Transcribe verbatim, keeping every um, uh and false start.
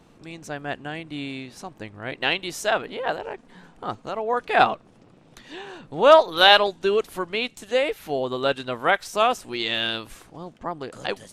means I'm at ninety something, right? ninety-seven. Yeah, that huh, that'll work out. Well, that'll do it for me today for The Legend of Rexos. We have, well, probably, I,